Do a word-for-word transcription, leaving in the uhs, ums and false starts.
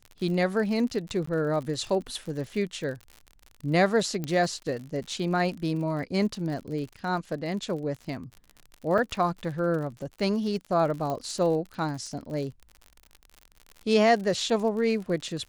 He never hinted to her of his hopes for the future, never suggested that she might be more intimately confidential with him, or talk to her of the thing he thought about so constantly. He had the chivalry which is